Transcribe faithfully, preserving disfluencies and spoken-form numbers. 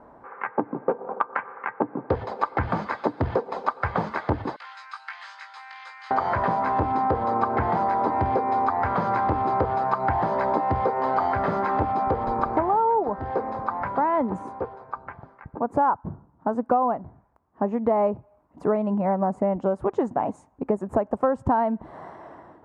Hello, friends. What's up? How's it going? How's your day? It's raining here in Los Angeles, which is nice because it's like the first time